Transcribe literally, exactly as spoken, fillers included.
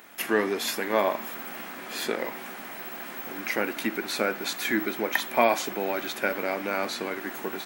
throw this thing off. So I'm trying to keep it inside this tube as much as possible. I just have it out now so I can record this